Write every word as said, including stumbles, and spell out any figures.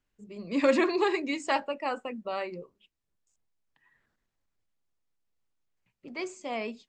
Bilmiyorum. Gülşah'ta kalsak daha iyi olur. Bir de şey